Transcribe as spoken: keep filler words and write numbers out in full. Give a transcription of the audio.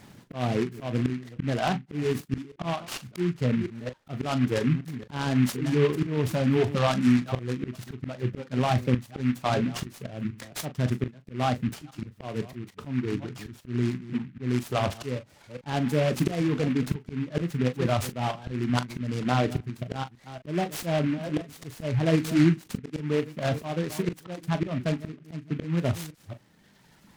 by Father Miller, who is the Archdeacon of London, and you're, you're also an author, aren't you? You're just talking about your book, The Life of Springtime, which is um, subtitled The Life and Teaching of Father George Congood, which was released, released last year. And uh, today you're going to be talking a little bit with us about holy matrimony and marriage and things like that. Uh, but let's um, let's just say hello to you to begin with, uh, Father. It's, it's great to have you on. Thanks for, thanks for being with us.